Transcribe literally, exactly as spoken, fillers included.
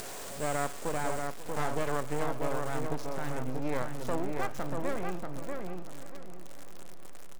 that are put out, uh, that are available around this time of the year. So we've got some very, some very